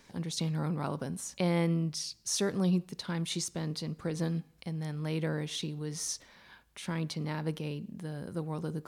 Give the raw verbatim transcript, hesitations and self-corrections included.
understand her own relevance. And certainly the time she spent in prison, and then later as she was trying to navigate the, the world of the